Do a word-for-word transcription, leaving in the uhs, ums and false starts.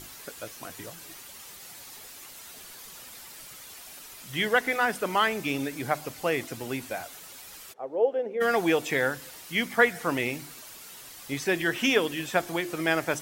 That, that's my theology. Do you recognize the mind game that you have to play to believe that? I rolled in here in a wheelchair. You prayed for me. You said you're healed. You just have to wait for the manifestation.